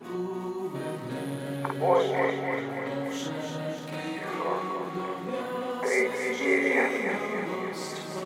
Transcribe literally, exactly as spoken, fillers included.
восемь, третья серия.